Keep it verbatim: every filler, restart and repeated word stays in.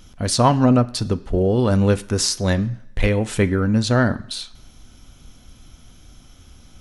I saw him run up to the pool and lift the slim, pale figure in his arms.